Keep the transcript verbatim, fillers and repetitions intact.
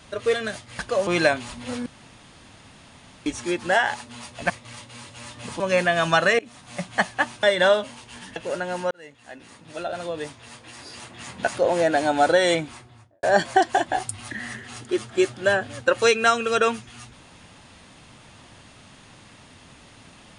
Trapoy lang na. Trapoy lang. Biskuit na. Ako ngayon na nga mare. You know? Ako na nga mare. Wala ka na ko, be. Ako ngayon na nga mare. Kit-kit na. Trapoy naong dong dong.